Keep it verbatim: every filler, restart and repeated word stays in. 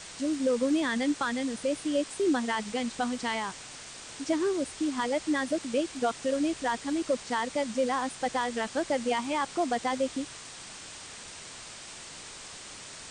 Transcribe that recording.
बुजुर्ग लोगों ने आनन फानन उसे सीएचसी महाराजगंज पहुंचाया, जहां उसकी हालत नाजुक देख डॉक्टरों ने प्राथमिक उपचार कर जिला अस्पताल रेफर कर दिया है। आपको बता दें कि